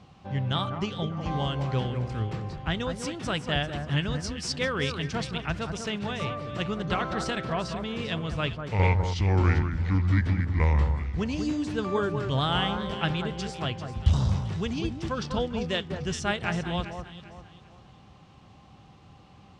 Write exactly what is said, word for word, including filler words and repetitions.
You're not the only one going through it. I know it seems like that, and I know it seems scary, and trust me, I felt the same way. Like when the doctor sat across from me and was like, I'm sorry, you're legally blind. When he used the word blind, I mean, it just like, when he first told me that the sight I had lost,